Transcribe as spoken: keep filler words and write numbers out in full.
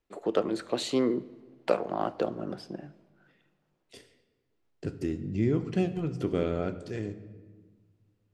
くことは難しいんだろうなって思いますね。だってニューヨーク・タイムズとかあって、